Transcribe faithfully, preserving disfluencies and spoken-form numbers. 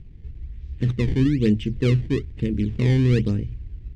especially when cheaper food can be found nearby.